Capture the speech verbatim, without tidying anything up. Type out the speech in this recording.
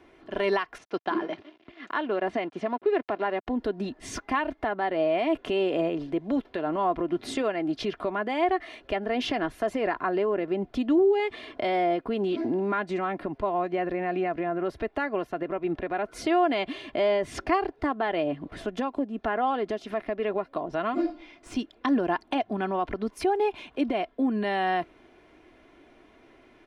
relax totale. Allora, senti, siamo qui per parlare appunto di Scartabarè, che è il debutto e la nuova produzione di Circo Madera, che andrà in scena stasera alle ore ventidue, eh, quindi immagino anche un po' di adrenalina prima dello spettacolo, state proprio in preparazione. eh, Scartabarè, questo gioco di parole già ci fa capire qualcosa, no? Sì, allora è una nuova produzione ed è un...